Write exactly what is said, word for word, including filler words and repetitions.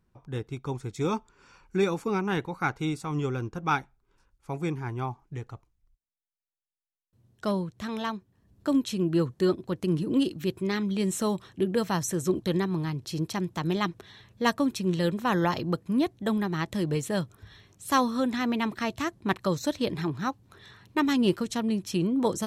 để thi công sửa chữa. Liệu phương án này có khả thi sau nhiều lần thất bại? Phóng viên Hà Nho đề cập. Cầu Thăng Long, công trình biểu tượng của tình hữu nghị Việt Nam Liên Xô, được đưa vào sử dụng từ năm một nghìn chín trăm tám mươi lăm, là công trình lớn và loại bậc nhất Đông Nam Á thời bấy giờ. Sau hơn hai mươi năm khai thác, mặt cầu xuất hiện hỏng hóc. Năm hai nghìn không trăm lẻ chín, Bộ Giao